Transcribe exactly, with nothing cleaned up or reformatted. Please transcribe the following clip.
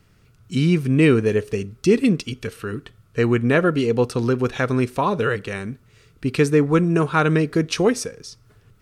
Eve knew that if they didn't eat the fruit, they would never be able to live with Heavenly Father again because they wouldn't know how to make good choices.